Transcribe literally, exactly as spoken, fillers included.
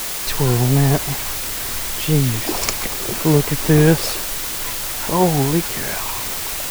That's where I'm at. Jeez. Look at this. Holy cow.